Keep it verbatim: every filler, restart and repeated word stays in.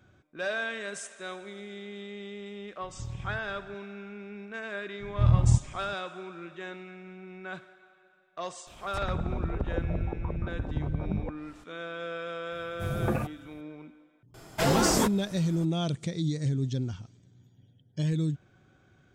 لا يستوي أصحاب النار وأصحاب الجنة أصحاب الجنة هم الفائزون. وسن أهل النار كأي أهل الجنة أهل